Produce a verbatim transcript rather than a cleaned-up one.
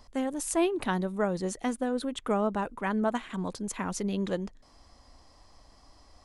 They are the same kind of roses as those which grow about Grandmother Hamilton's house in England.